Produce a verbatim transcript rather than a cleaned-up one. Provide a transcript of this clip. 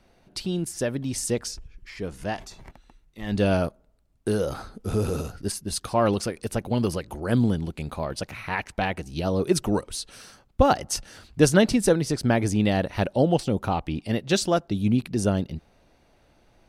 nineteen seventy-six Chevette, and uh, ugh, ugh, this this car looks like it's like one of those like gremlin looking cars. It's like a hatchback. It's yellow. It's gross. But this nineteen seventy-six magazine ad had almost no copy, and it just let the unique design and